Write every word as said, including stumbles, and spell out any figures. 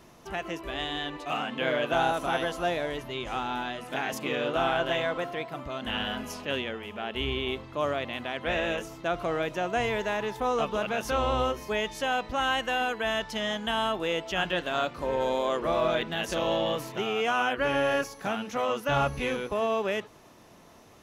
Path is bent. Under the fibrous layer is the eyes. Vascular layer with three components: ciliary body, choroid, and iris. The choroid's a layer that is full of, of blood, blood vessels, vessels, which supply the retina, which under the choroid nestles. The iris controls the pupil, which